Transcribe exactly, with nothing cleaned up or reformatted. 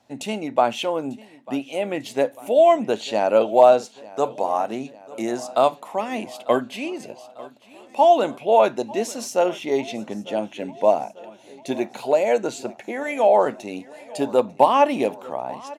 continued by showing the image that formed the shadow was the body is of Christ, or Jesus. Paul employed the disassociation conjunction but to declare the superiority to the body of Christ